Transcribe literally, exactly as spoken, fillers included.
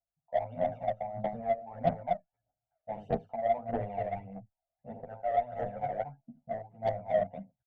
comida se ha comido buena y demás, pues es como lo que intentaban hacer la última parte.